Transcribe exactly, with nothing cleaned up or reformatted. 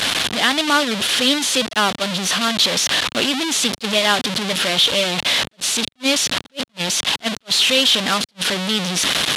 The animal would fain sit up on his haunches or even seek to get out into the fresh air, but sickness, weakness, and prostration often forbid his